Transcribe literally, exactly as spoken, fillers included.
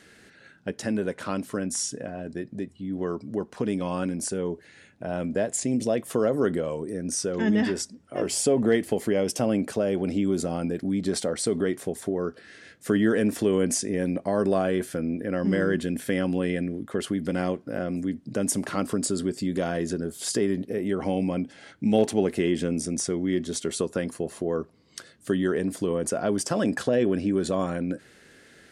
attended a conference uh, that, that you were, were putting on. And so um, that seems like forever ago. And so we just are so grateful for you. I was telling Clay when he was on that we just are so grateful for for your influence in our life and in our mm-hmm. marriage and family. And of course, we've been out, um, we've done some conferences with you guys and have stayed at your home on multiple occasions. And so we just are so thankful for, for your influence. I was telling Clay when he was on,